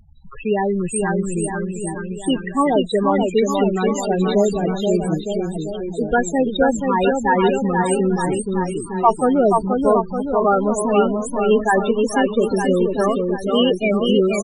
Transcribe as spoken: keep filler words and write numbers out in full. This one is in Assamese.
শিক্ষাৰ ৰাজ্যমন্ত্ৰী শ্ৰীমান সঞ্জয় বাৰ্মাই উপাচাৰ্য ভাই তাৰিখ নাৰায়ণ সকলো অধ্যাপক কৰ্মচাৰী এই কাৰ্যসূচীৰ সৈতে জড়িত এ এম ইউ